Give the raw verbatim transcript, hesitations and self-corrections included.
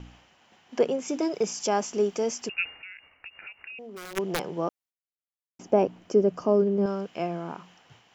The incident is just latest to the road network dates back to the colonial era.